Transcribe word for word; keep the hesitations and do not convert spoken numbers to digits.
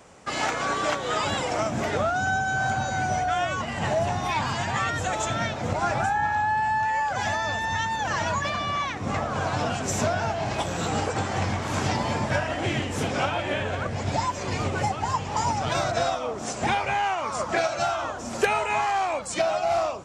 Go Dogs! Go Dogs! Go Dogs! Go Dogs!